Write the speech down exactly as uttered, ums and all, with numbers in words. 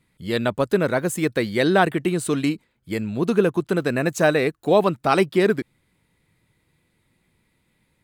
என்னப் பத்தின ரகசியத்த எல்லார்கிட்டயும் சொல்லி என் முதுகுல குத்துனத நெனச்சாலே கோவம் தலைக்கேறுது.